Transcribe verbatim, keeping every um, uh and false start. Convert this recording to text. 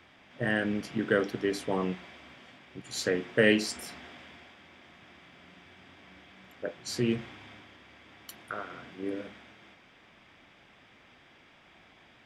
and you go to this one and you say paste. Let me see. Ah, here.